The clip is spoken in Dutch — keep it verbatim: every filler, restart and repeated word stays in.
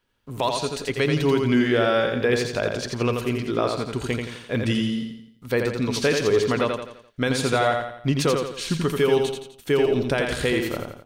was het. Ik weet niet hoe het nu uh, in deze tijd is. Ik heb wel een vriend die er laatst naartoe ging en die weet dat het nog steeds zo is, maar dat mensen daar niet zo super veel, veel om tijd geven.